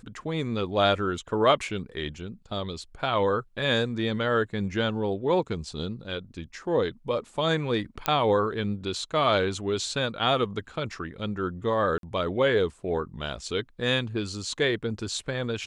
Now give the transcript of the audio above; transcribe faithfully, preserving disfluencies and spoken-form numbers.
between the latter's corruption agent, Thomas Power, and the American General Wilkinson at Detroit, but finally Power in disguise was sent out of the country under guard by way of Fort Massac, and his escape into Spanish